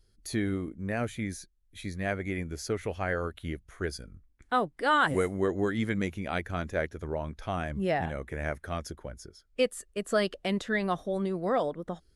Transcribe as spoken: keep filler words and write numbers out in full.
to now she's she's navigating the social hierarchy of prison. Oh, God. Where, where, where even making eye contact at the wrong time, yeah. you know, can have consequences. It's it's like entering a whole new world with a